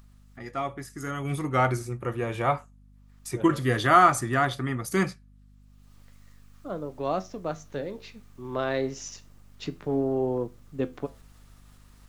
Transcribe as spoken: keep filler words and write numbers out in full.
Aí eu tava pesquisando alguns lugares, assim, pra viajar. Você curte Aham. viajar? Você viaja também bastante? Mano, eu gosto bastante, mas, tipo, depois.